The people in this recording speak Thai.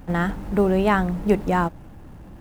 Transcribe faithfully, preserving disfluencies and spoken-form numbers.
นะดูหรือยังหยุดยาว